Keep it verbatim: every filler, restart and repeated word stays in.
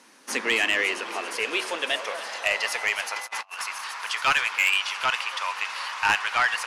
disagree on areas of policy, and we have fundamental uh, disagreements on policies, but you've got to engage, you've got to keep talking, and regardless